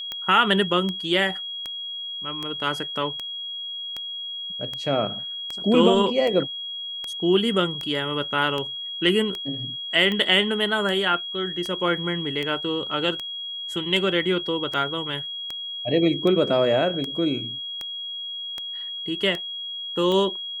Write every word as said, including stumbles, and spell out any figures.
हाँ, मैंने बंक किया है। मैं मैं बता सकता हूँ। अच्छा, स्कूल बंक तो किया है कभी? स्कूल ही बंक किया है, मैं बता रहा हूँ। लेकिन हम्म, एंड एंड में ना भाई, आपको डिसअपॉइंटमेंट मिलेगा, तो अगर सुनने को रेडी हो तो बताता हूँ मैं। अरे बिल्कुल बताओ यार, बिल्कुल। ठीक है। तो